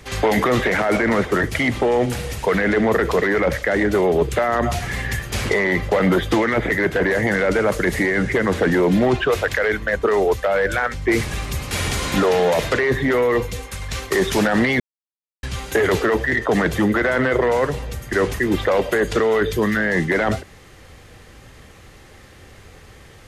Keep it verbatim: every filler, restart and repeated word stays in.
Fue un concejal de nuestro equipo, con él hemos recorrido las calles de Bogotá. Eh, cuando estuvo en la Secretaría General de la Presidencia nos ayudó mucho a sacar el metro de Bogotá adelante. Lo aprecio, es un amigo, pero creo que cometió un gran error. Creo que Gustavo Petro es un eh, gran